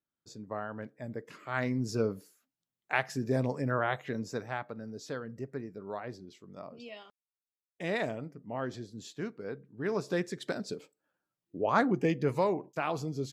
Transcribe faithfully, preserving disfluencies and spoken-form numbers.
this environment and the kinds of accidental interactions that happen and the serendipity that arises from those. Yeah. And Mars isn't stupid. Real estate's expensive. Why would they devote thousands of